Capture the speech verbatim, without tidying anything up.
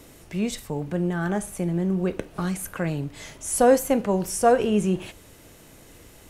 beautiful banana cinnamon whip ice cream. So simple, so easy.